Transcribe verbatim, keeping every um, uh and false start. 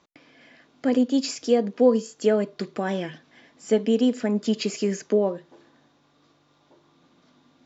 Политический отбор сделать тупая. Забери фантических сбор.